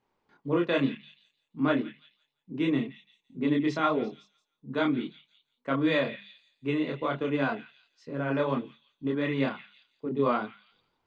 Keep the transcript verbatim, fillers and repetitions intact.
Mauritanie, Mali, Guinée, Guinée-Bissau, Gambie, Cap-Vert, Guinée équatoriale, Sierra Leone, Libéria, Côte d'Ivoire.